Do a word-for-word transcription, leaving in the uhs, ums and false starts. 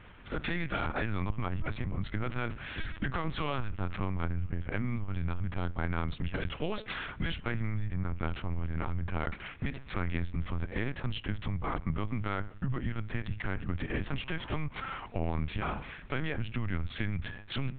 Okay, da also nochmal, ich weiß nicht, ob man uns gehört hat. Willkommen zur Plattform Radio F M. Heute Nachmittag, mein Name ist Michael Trost. Wir sprechen in der Plattform heute Nachmittag mit zwei Gästen von der Elternstiftung Baden-Württemberg über ihre Tätigkeit über die Elternstiftung. Und ja, bei mir im Studio sind zum